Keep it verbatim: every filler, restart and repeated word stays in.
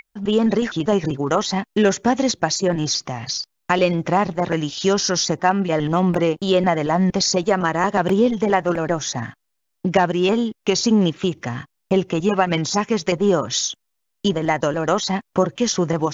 bien rígida y rigurosa, los padres pasionistas. Al entrar de religiosos se cambia el nombre y en adelante se llamará Gabriel de la Dolorosa. Gabriel, que significa el que lleva mensajes de Dios. Y de la Dolorosa, porque su devoción